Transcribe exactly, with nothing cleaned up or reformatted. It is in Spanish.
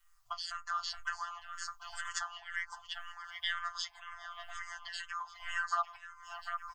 Bastante, bastante bueno, se escucha muy rico, escucha muy rico, y hablando así como me hablan, qué sé yo, mira, rápido, mira, rápido.